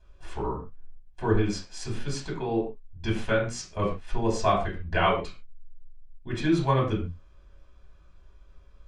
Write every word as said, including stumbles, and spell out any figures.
for, for his sophistical defense of philosophic doubt, which is one of the